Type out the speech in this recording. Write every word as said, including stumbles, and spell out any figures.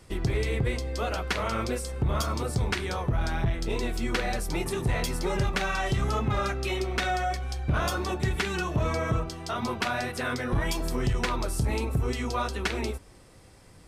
Hey baby, but I promise mama's gonna be alright. And if you ask me to, daddy's gonna buy you a mockingbird. I'ma give you the world, I'ma buy a diamond ring for you, I'ma sing for you, I'll do anything.